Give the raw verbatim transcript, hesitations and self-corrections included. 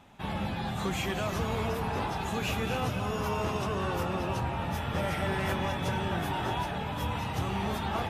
खुश रहो खुश रहो अहले वतन, हम